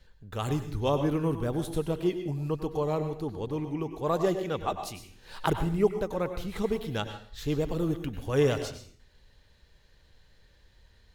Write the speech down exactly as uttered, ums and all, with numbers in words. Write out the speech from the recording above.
গাড়ির ধোঁয়া বেরোনোর ব্যবস্থাটাকে উন্নত করার মতো বদলগুলো করা যায় কিনা ভাবছি, আর বিনিয়োগটা করা ঠিক হবে কিনা সে ব্যাপারেও একটু ভয়ে আছি।